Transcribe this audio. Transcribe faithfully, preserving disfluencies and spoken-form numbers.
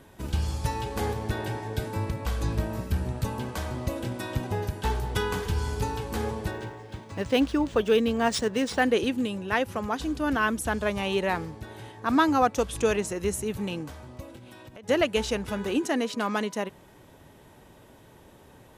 Thank you for joining us this Sunday evening. Live from Washington, I'm Sandra Nyaira. Among our top stories this evening, a delegation from the International Monetary